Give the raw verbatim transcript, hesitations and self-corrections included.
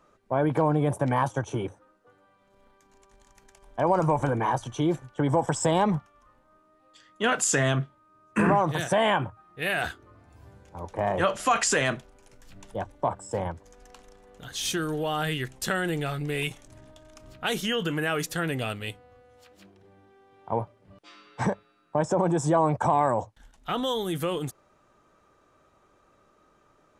Why are we going against the Master Chief? I don't want to vote for the Master Chief. Should we vote for Sam? You know what, Sam? We're voting yeah. for Sam. Yeah. Okay. Yo, fuck Sam. Yeah, fuck Sam. Not sure why you're turning on me. I healed him and now he's turning on me. Oh. Why is someone just yelling Carl? I'm only voting.